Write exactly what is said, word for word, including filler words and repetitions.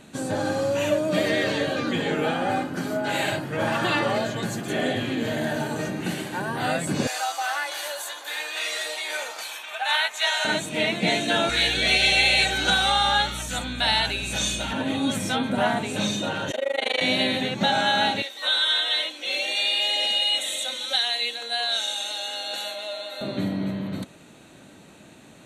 Can't get no relief, Lord. Somebody, somebody, somebody, somebody, anybody find me somebody to love.